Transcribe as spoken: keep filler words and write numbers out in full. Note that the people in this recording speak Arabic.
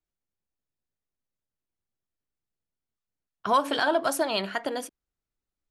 هو في الاغلب اصلا يعني حتى الناس